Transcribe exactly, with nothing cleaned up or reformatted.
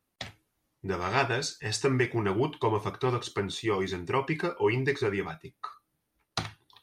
De vegades és també conegut com a factor d'expansió isentròpica o índex adiabàtic.